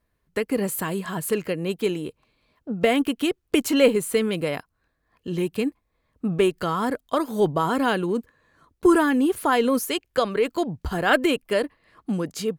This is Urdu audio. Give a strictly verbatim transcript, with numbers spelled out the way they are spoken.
تک رسائی حاصل کرنے کے لیے بینک کے پچھلے حصے میں گیا، لیکن بیکار اور غبار آلود پرانی فائلوں سے کمرے کو بھرا دیکھ کر مجھے